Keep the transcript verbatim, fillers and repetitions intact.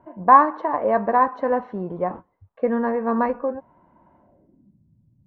Bacia e abbraccia la figlia, che non aveva mai conosciuto.